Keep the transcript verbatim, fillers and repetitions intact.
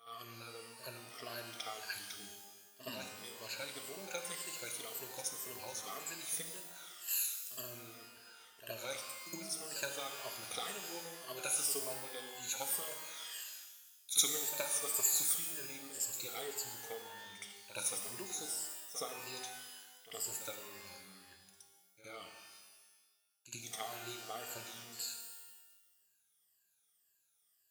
an einem kleinen Teil eintun. Mhm. Eine wahrscheinliche Wohnung tatsächlich, weil ich die laufenden Kosten von einem Haus wahnsinnig finde. Ähm, da reicht uns, muss ich ja sagen, auch eine kleine Wohnung, aber das ist so mein Modell, wie ich hoffe, zumindest das, was das zufriedene Leben ist, auf die Reihe zu bekommen. Und das, was dann Luxus sein wird, das ist dann ähm, ja, digital nebenbei verdient.